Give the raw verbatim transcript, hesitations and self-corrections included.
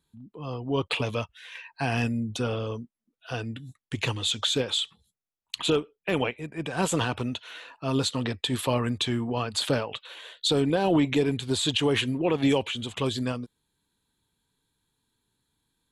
uh, work clever and uh, and become a success. So anyway, it, it hasn't happened. Uh, let's not get too far into why it's failed. So now we get into the situation. What are the options of closing down?